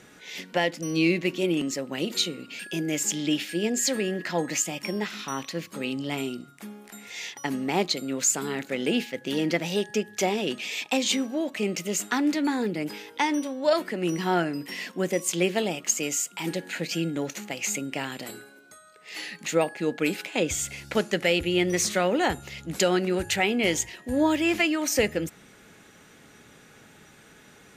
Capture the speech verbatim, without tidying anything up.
But new beginnings await you in this leafy and serene cul-de-sac in the heart of Green Lane. Imagine your sigh of relief at the end of a hectic day as you walk into this undemanding and welcoming home with its level access and a pretty north-facing garden. Drop your briefcase, put the baby in the stroller, don your trainers, whatever your circumstances.